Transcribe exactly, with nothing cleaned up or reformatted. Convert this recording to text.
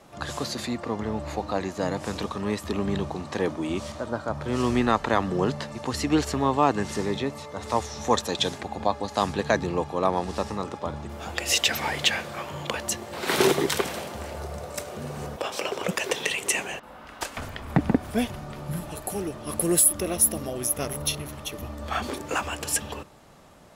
Cred că o să fie problemă cu focalizarea pentru că nu este lumină cum trebuie. Dar dacă aprind lumina prea mult, e posibil să mă vadă, înțelegeți? Dar stau forță aici după copacul ăsta, am plecat din locul ăla, m-am mutat în altă parte. Am găsit ceva aici, am un băț. Mamă, l-am aruncat în direcția mea. Băi, acolo, acolo o sută la sută am auzit, dar cineva ceva. Mamă, l-am adus în gol.